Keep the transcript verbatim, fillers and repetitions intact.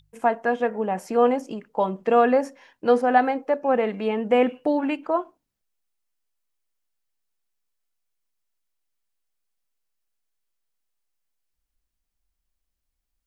faltas regulaciones y controles, no solamente por el bien del público,